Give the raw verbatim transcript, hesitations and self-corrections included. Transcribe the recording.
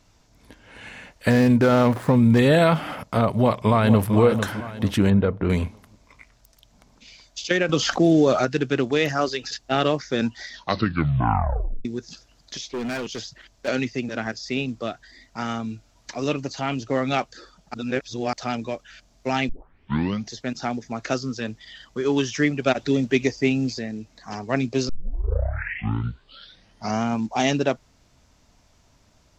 And uh, from there, uh, what line, what of, line work of work did you end up doing? Straight out of school, uh, I did a bit of warehousing to start off, and I think with just doing that, it was just the only thing that I had seen. But um, a lot of the times growing up, the next time got flying to spend time with my cousins, and we always dreamed about doing bigger things and uh, running business. Um, I ended up